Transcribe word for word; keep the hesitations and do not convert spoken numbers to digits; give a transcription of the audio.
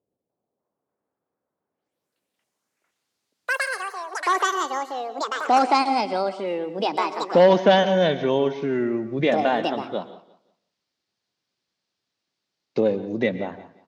高三的时候是五点半。高三的时候是五点半上课。高三的时候是五点半上课。对，五点半。